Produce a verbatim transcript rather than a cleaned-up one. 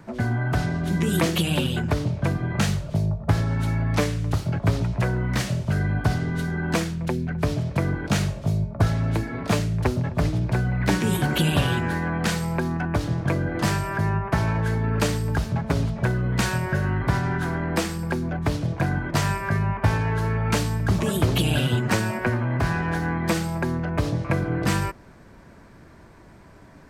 Big Game. Big Game. Big Game.